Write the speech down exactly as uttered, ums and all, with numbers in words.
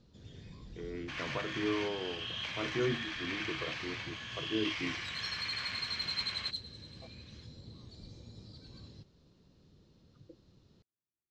Eh, y está un partido, partido dificilito, por así decirlo, partido difícil.